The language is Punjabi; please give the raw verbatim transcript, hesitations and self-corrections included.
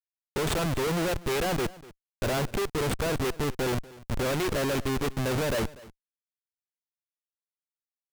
ਉਹ ਸੰਨ ਦੋ ਹਜ਼ਾਰ ਤੇਰਾਂ ਵਿੱਚ ਰਾਸ਼ਟਰੀ ਪੁਰਸਕਾਰ ਜੇਤੂ film Johnny L L B ਵਿੱਚ ਨਜ਼ਰ ਆਈ।